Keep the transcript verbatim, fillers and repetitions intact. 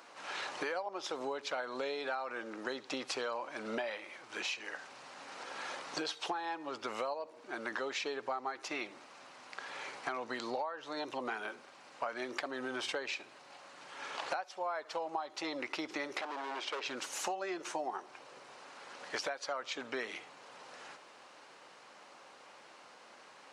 the elements of which I laid out in great detail in May of this year. This plan was developed and negotiated by my team, and will be largely implemented by the incoming administration. That's why I told my team to keep the incoming administration fully informed, because that's how it should be.